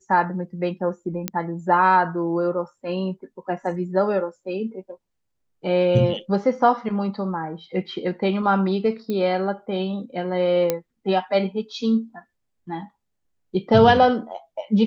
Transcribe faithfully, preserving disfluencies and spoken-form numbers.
sabe muito bem que é ocidentalizado, eurocêntrico, com essa visão eurocêntrica, é, você sofre muito mais. Eu, te, eu tenho uma amiga que ela tem, ela é, tem a pele retinta, né? Então, ela